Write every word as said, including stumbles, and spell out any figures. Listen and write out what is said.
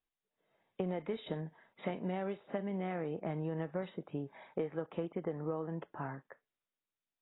In addition, Saint Mary's Seminary and University is located in Roland Park.